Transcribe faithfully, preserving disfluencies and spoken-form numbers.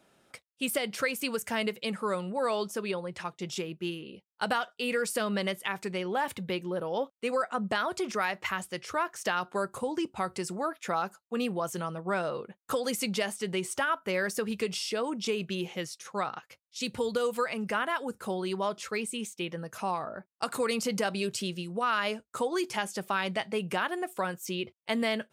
He said Tracy was kind of in her own world, so he only talked to J B. About eight or so minutes after they left Big Little, they were about to drive past the truck stop where Coley parked his work truck when he wasn't on the road. Coley suggested they stop there so he could show J B his truck. She pulled over and got out with Coley while Tracy stayed in the car. According to W T V Y, Coley testified that they got in the front seat and then